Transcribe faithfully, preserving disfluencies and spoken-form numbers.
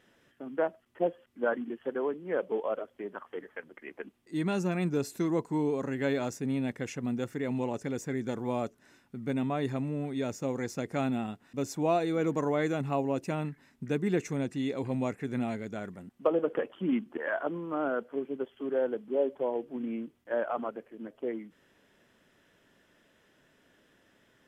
دا کەس لاری لەسەرەوە نییە بۆ ئاراستەیە قسەی لەسەر بکرێتن. ئێمە زانین دەستور وەکو ڕێگای ئاسنینە کە شەمەندەفری ئەم وڵاتە لەسەری دەڕوات بنەمای هەموو یاسا و ڕێساکانە بەسوا ئێوە لە بڕوایدان هاوڵاتیان دەبی لە چۆنەتی ئەو هەموارکردن ئاگادار بن. بەڵێ بەتەکید ئەم پرۆژە دەستورە لە دوای تەواوبوونی ئامادەکردنەکەی